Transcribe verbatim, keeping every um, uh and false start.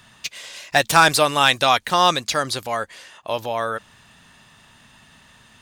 at times online dot com in terms of our of our